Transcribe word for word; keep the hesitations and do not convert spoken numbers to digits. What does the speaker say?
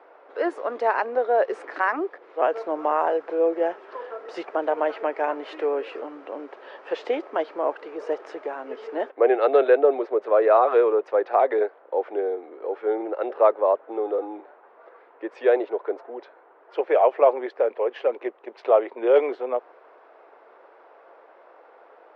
ist und der andere ist krank. Als Normalbürger sieht man da manchmal gar nicht durch und, und versteht manchmal auch die Gesetze gar nicht. Ne? Ich meine, in anderen Ländern muss man zwei Jahre oder zwei Tage auf, eine, auf einen Antrag warten und dann geht es hier eigentlich noch ganz gut. So viel Auflagen, wie es da in Deutschland gibt, gibt es glaube ich nirgends.